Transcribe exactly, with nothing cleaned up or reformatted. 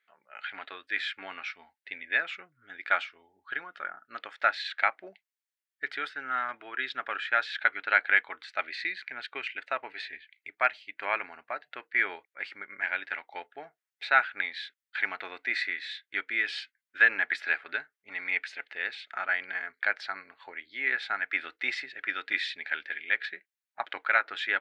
χρηματοδοτήσεις μόνος σου την ιδέα σου, με δικά σου χρήματα, να το φτάσεις κάπου, έτσι ώστε να μπορείς να παρουσιάσεις κάποιο track record στα βι σις και να σηκώσεις λεφτά από βι σις. Υπάρχει το άλλο μονοπάτι, το οποίο έχει μεγαλύτερο κόπο. Ψάχνεις χρηματοδοτήσεις οι οποίες δεν επιστρέφονται, είναι μη επιστρεπτές, άρα είναι κάτι σαν χορηγίες, σαν επιδοτήσεις. Επιδοτήσεις είναι η καλύτερη λέξη. Από το κράτος ή